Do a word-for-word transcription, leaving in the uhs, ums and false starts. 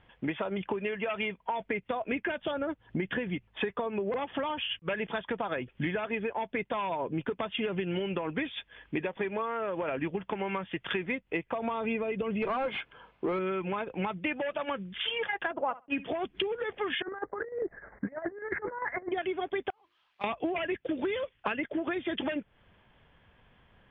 Mais ça m'y connaît, lui arrive en pétant, mais quatre hein, mais très vite. C'est comme Wall Flash, ben il est presque pareil. Lui il est arrivé en pétant, mais que pas s'il y avait de monde dans le bus, mais d'après moi, voilà, lui roule comme un main, c'est très vite. Et quand on arrive à aller dans le virage, euh, moi, moi déborde à moi direct à droite. Il prend tout le chemin pour lui, il arrive le chemin et il arrive en pétant. Ah, ou aller courir, aller courir, c'est trouver une